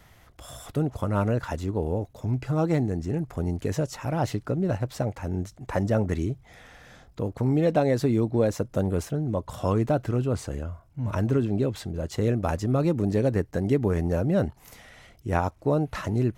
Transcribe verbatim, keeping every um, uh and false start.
모든 권한을 가지고 공평하게 했는지는 본인께서 잘 아실 겁니다. 협상 단, 단장들이. 또 국민의당에서 요구했었던 것은 뭐 거의 다 들어줬어요. 음. 안 들어준 게 없습니다. 제일 마지막에 문제가 됐던 게 뭐였냐면 야권 단일